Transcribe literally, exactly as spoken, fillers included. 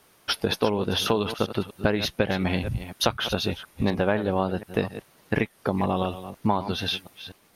Praegustest oludest soodustatud päris peremehi, sakslasi, nende väljavaadete rikkamal alal, maadluses.